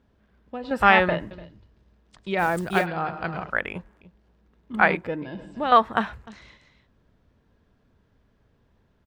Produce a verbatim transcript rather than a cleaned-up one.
What just I'm, happened? Yeah, I'm. Yeah. I'm not. I'm not ready. Oh my I, goodness. Well. Uh,